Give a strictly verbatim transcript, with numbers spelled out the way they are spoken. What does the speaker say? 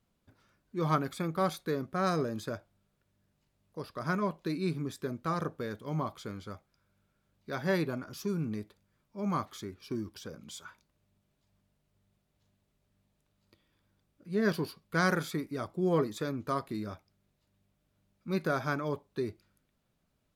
Johanneksen kasteen päällensä, koska hän otti ihmisten tarpeet omaksensa ja heidän synnit omaksi syyksensä. Jeesus kärsi ja kuoli sen takia, mitä hän otti